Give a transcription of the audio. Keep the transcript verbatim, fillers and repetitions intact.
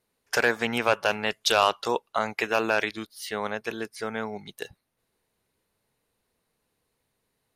Inoltre veniva danneggiato anche dalla riduzione delle zone umide.